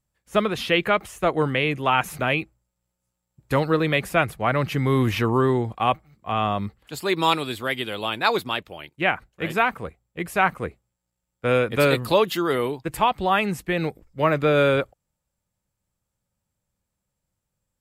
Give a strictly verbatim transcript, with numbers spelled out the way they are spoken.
Some of the shakeups that were made last night don't really make sense. Why don't you move Giroux up? Um, Just leave him on with his regular line. That was my point. Yeah, right? exactly. Exactly. The it's, the Claude Giroux. The top line's been one of the